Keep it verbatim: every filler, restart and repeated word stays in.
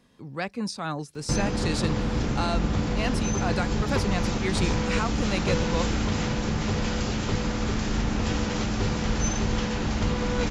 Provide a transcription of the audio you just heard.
reconciles the sexes. And um, Nancy, uh, Doctor Professor Nancy Pearcey, how can they get the book?